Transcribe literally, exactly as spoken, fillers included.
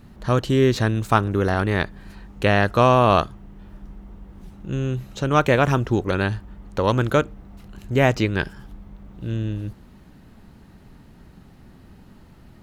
เท่าที่ฉันฟังดูแล้วเนี่ยแกก็อืมฉันว่าแกก็ทำถูกแล้วนะแต่ว่ามันก็แย่จริงอ่ะอืม